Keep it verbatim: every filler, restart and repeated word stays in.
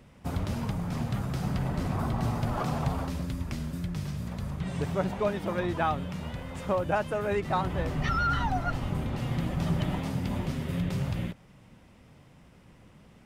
The first cone is already down, so that's already counted.